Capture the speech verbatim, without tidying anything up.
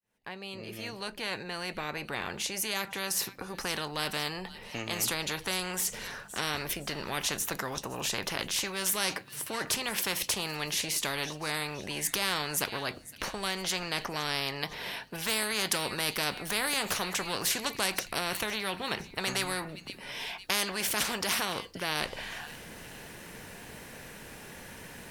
I mean, mm-hmm. if you look at Millie Bobby Brown, she's the actress who played Eleven mm-hmm. in Stranger Things. Um, if you didn't watch it, it's the girl with the little shaved head. She was like fourteen or fifteen when she started wearing these gowns that were like plunging neckline, very adult makeup, very uncomfortable. She looked like a thirty-year-old woman. I mean, they were... And we found out that...